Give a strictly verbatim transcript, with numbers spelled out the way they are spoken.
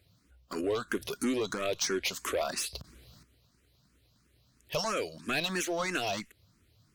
a work of the Ulaga Church of Christ. Hello, my name is Roy Knight,